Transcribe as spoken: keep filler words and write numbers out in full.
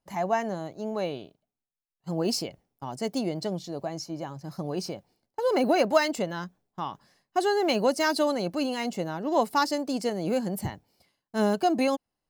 台湾呢，因为很危险啊，在地缘政治的关系这样很危险。他说美国也不安全啊，啊，他说在美国加州呢也不一定安全啊，如果发生地震呢也会很惨，呃，更不用